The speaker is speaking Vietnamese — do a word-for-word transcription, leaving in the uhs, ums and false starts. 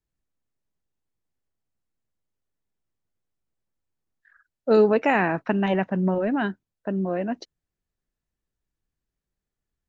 Ừ, với cả phần này là phần mới mà. Phần mới nó